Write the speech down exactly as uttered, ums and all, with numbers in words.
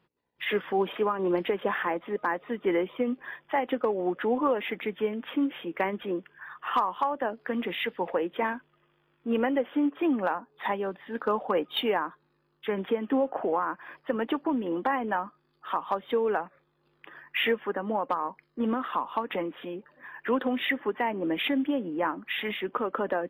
师父希望你们这些孩子把自己的心在这个五浊恶世之间清洗干净，好好的跟着师父回家。你们的心净了，才有资格回去啊！人间多苦啊，怎么就不明白呢？好好修了。师父的墨宝，你们好好珍惜，如同师父在你们身边一样，时时刻刻的